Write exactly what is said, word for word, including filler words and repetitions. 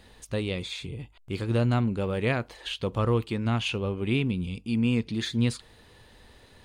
стоящее. И когда нам говорят, что пороки нашего времени имеют лишь несколько